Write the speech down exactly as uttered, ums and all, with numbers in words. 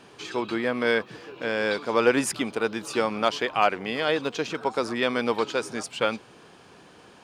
Hołdujemy kawaleryjskim tradycjom naszej armii, a jednocześnie pokazujemy nowoczesny sprzęt.